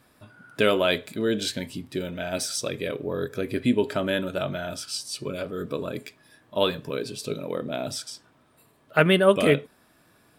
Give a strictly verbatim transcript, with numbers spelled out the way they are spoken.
they're like, we're just going to keep doing masks like at work. Like if people come in without masks, it's whatever. But like all the employees are still going to wear masks. I mean, okay. But,